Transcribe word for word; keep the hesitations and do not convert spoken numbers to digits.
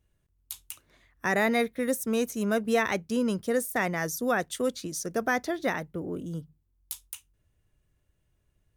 A ranar Kirsimeti, mabiya addinin Kirista na zuwa coci su gabatar da addu'o'i.